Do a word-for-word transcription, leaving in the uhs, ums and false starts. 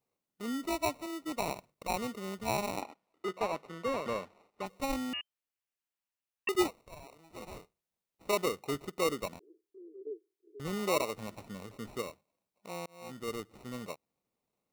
문제가 생기다 라는 동사일 것 같은데 네. 약간 서브, 골프 따르다 주는 거라고 생각하시면 훨씬 쉬워요. 문제를 주는 거